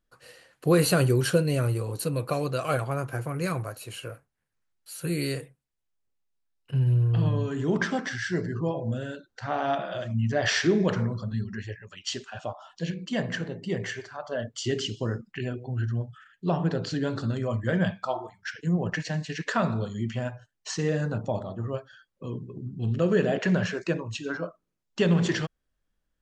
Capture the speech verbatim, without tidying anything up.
不会像油车那样有这么高的二氧化碳排放量吧？其实，所以，嗯，呃，油车只是比如说我们它呃你在使用过程中可能有这些是尾气排放，但是电车的电池它在解体或者这些过程中浪费的资源可能要远远高过油车。因为我之前其实看过有一篇 C N N 的报道，就是说呃我们的未来真的是电动汽车车。